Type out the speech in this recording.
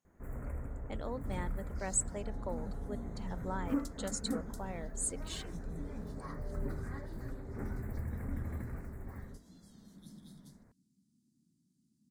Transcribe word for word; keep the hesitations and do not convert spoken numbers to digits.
An old man with a breastplate of gold wouldn't have lied just to acquire six sheep.